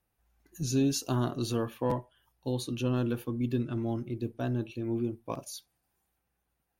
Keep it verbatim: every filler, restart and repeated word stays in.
These are therefore also generally forbidden among independently moving parts.